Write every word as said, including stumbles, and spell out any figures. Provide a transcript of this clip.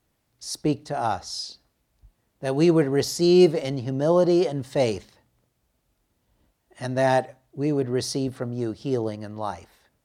speak to us, that we would receive in humility and faith, and that we would receive from you healing and life.